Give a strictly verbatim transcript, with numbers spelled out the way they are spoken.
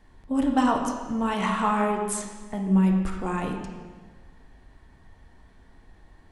What about my heart and my pride?